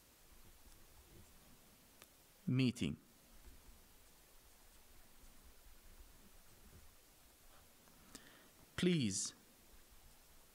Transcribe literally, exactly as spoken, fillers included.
meeting, please,